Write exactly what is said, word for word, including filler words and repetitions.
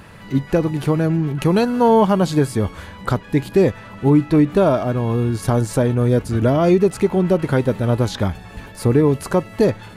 行った時、去年去年の話ですよ。買ってきて置いといたあの山菜のやつ、ラー油で漬け込んだって書いてあったな確か。それを使って